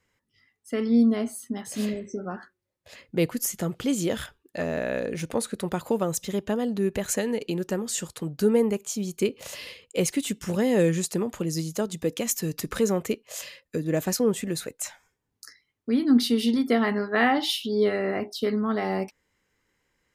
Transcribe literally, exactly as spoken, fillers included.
Salut Inès, merci de me recevoir. Bah écoute, c'est un plaisir. Euh, je pense que ton parcours va inspirer pas mal de personnes et notamment sur ton domaine d'activité. Est-ce que tu pourrais euh, justement pour les auditeurs du podcast te présenter euh, de la façon dont tu le souhaites? Oui, donc je suis Julie Terranova, je suis euh, actuellement la